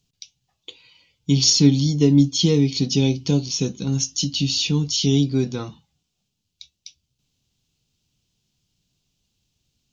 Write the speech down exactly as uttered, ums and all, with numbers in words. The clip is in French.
Il se lie d'amitié avec le directeur de cette institution, Thierry Gaudin.